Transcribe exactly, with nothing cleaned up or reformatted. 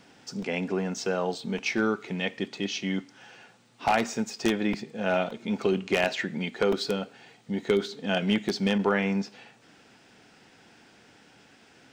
ganglion cells, mature connective tissue. High sensitivity uh, include gastric mucosa, mucous, uh, mucous membranes,